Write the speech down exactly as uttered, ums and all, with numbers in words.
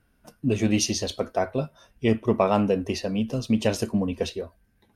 De judicis espectacle i propaganda antisemita als mitjans de comunicació.